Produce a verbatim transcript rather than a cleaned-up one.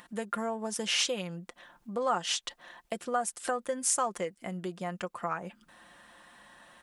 The girl was ashamed, blushed, at last felt insulted, and began to cry.